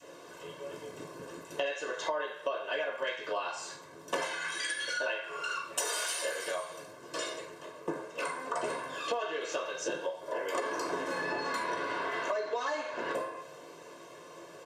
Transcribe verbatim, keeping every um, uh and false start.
And it's a retarded button. I gotta break the glass. And I, there we go. Told you it was something simple. There we go. Like, why?